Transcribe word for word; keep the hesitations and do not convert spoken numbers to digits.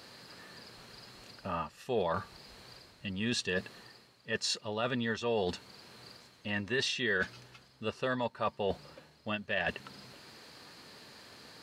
uh, for and used it. It's eleven years old, and this year the thermocouple went bad.